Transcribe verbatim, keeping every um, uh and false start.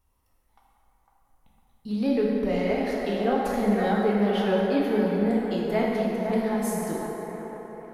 Il est le père et l'entraîneur des nageurs Évelyne et David Merasdeau.